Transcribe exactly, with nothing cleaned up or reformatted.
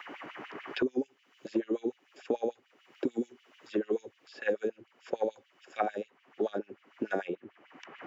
two zero four two zero seven four five one nine.